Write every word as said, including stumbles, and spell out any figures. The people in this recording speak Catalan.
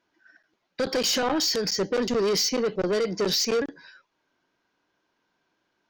Tot això sense perjudici de poder exercir